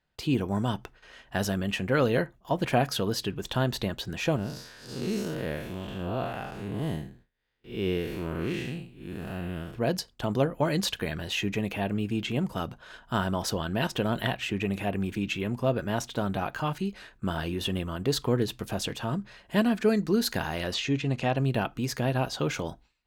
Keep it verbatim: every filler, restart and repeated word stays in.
T to warm up. As I mentioned earlier, all the tracks are listed with timestamps in the show notes. Threads, Tumblr, or Instagram as Shujin Academy V G M Club. I'm also on Mastodon at Shujin Academy V G M Club at mastodon dot coffee. My username on Discord is Professor Tom, and I've joined Blue Sky as shujin academy dot b sky dot social.